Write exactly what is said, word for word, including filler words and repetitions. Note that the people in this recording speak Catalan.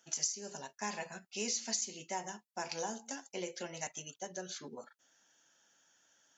l'organització de la càrrega que és facilitada per l'alta electronegativitat del fluor.